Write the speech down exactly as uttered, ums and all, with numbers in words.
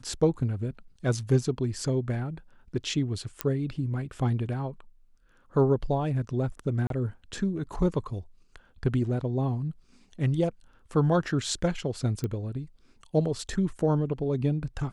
spoken of it as visibly so bad that she was afraid he might find it out. Her reply had left the matter too equivocal to be let alone, and yet, for Marcher's special sensibility, almost too formidable again to touch.